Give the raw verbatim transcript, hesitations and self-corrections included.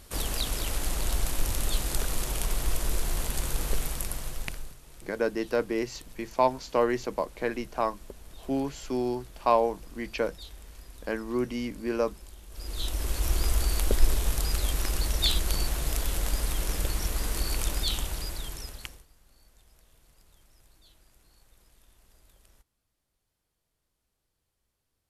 In the database, we found stories about Kelly Tang, Hu Tsu Tau Richard, and Rudy Willem.